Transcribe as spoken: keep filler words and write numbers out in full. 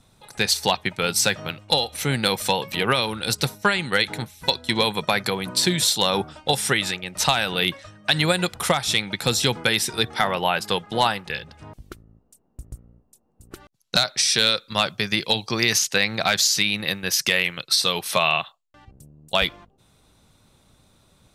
this Flappy Bird segment up through no fault of your own, as the frame rate can fuck you over by going too slow or freezing entirely, and you end up crashing because you're basically paralysed or blinded. That shirt might be the ugliest thing I've seen in this game so far. Like,